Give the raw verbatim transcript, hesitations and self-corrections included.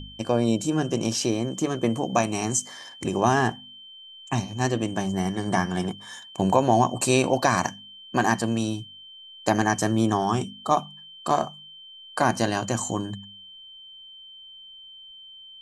ในกรณีที่มันเป็น exchange ที่มันเป็นพวก Binance หรือว่าไอ้น่าจะเป็น Binance ดังๆอะไรเนี่ยผมก็มองว่าโอเคโอกาสอะมันอาจจะมีแต่มันอาจจะมีน้อยก็ก็ก็อาจจะแล้วแต่คน